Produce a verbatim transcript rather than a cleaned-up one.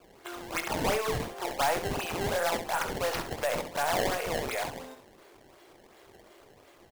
They will provide the people around access to the entire area.